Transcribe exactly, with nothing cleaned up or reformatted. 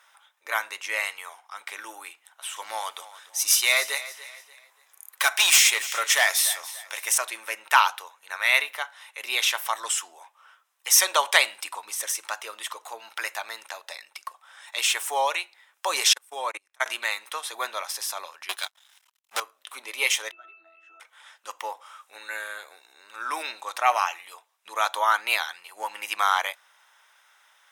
grande genio, anche lui a suo modo, si siede, capisce il processo perché è stato inventato in America e riesce a farlo suo. Essendo autentico, mister Simpatia è un disco completamente autentico. Esce fuori, poi esce fuori Tradimento, seguendo la stessa logica. Do- quindi riesce ad arrivare in major dopo un, un lungo travaglio durato anni e anni, Uomini di Mare.